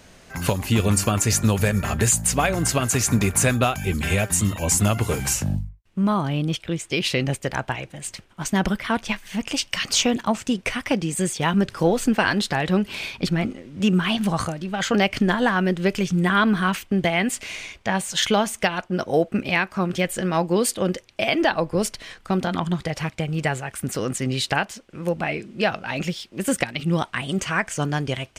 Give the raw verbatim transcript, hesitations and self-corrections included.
Vom vierundzwanzigsten November bis zweiundzwanzigsten Dezember im Herzen Osnabrücks. Moin, ich grüße dich, schön, dass du dabei bist. Osnabrück haut ja wirklich ganz schön auf die Kacke dieses Jahr mit großen Veranstaltungen. Ich meine, die Maiwoche, die war schon der Knaller mit wirklich namhaften Bands. Das Schlossgarten Open Air kommt jetzt im August und Ende August kommt dann auch noch der Tag der Niedersachsen zu uns in die Stadt. Wobei, ja, eigentlich ist es gar nicht nur ein Tag, sondern direkt